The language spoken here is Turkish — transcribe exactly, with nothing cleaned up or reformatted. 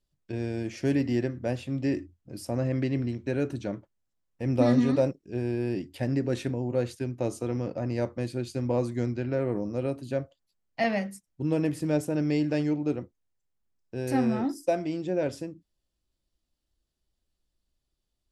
Ee, şöyle diyelim, ben şimdi sana hem benim linkleri atacağım hem Hı daha hı. önceden e, kendi başıma uğraştığım tasarımı hani yapmaya çalıştığım bazı gönderiler var, onları atacağım. Evet. Bunların hepsini ben sana mailden yollarım. Ee, Tamam. Sen bir incelersin.